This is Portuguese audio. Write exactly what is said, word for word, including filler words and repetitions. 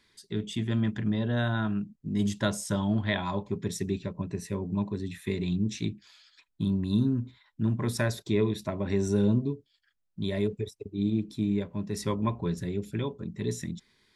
eu tive a minha primeira meditação real, que eu percebi que aconteceu alguma coisa diferente em mim, num processo que eu estava rezando, e aí eu percebi que aconteceu alguma coisa. Aí eu falei, opa, interessante.